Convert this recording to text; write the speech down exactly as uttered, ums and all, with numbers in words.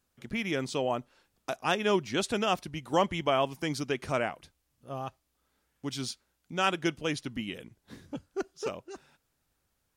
Wikipedia and so on, I, I know just enough to be grumpy by all the things that they cut out, uh, which is not a good place to be in. So,